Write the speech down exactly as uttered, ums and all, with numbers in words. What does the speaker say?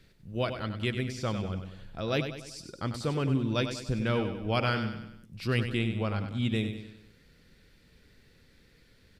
what I'm giving someone. I like, I'm someone who likes to know what I'm drinking, what I'm eating.